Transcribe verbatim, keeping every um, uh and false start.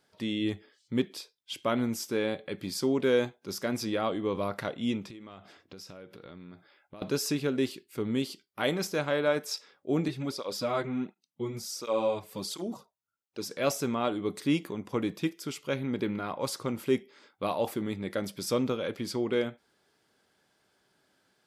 Die mit spannendste Episode das ganze Jahr über war K I ein Thema. Deshalb ähm, war das sicherlich für mich eines der Highlights. Und ich muss auch sagen, unser Versuch, das erste Mal über Krieg und Politik zu sprechen mit dem Nahostkonflikt, war auch für mich eine ganz besondere Episode.